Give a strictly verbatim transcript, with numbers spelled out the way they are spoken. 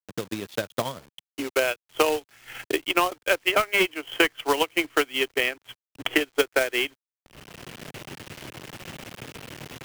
he'll be assessed on. You bet. So, you know, at the young age of six, we're looking for the advanced kids at that age.